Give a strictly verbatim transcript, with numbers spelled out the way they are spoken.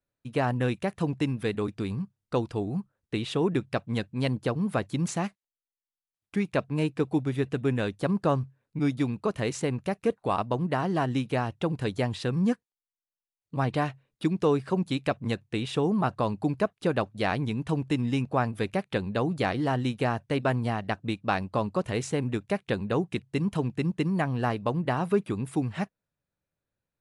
Liga nơi các thông tin về đội tuyển, cầu thủ, tỷ số được cập nhật nhanh chóng và chính xác. Truy cập ngay cubvtbn chấm com, người dùng có thể xem các kết quả bóng đá La Liga trong thời gian sớm nhất. Ngoài ra, chúng tôi không chỉ cập nhật tỷ số mà còn cung cấp cho độc giả những thông tin liên quan về các trận đấu giải La Liga Tây Ban Nha. Đặc biệt bạn còn có thể xem được các trận đấu kịch tính thông tin tính năng live bóng đá với chuẩn Full hát đê.